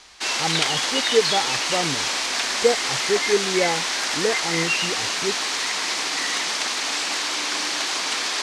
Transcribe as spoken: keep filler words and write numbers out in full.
Ame asieke va aƒea me, ke asiekelia lé aŋuti asieke.